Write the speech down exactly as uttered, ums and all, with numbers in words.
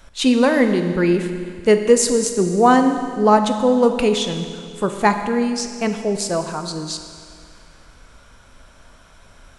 She learned, in brief, that this was the one logical location for factories and wholesale houses.